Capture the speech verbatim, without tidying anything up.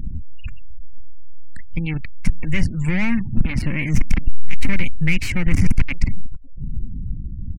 And you this where yeah, sorry, is make sure that make sure this is tight.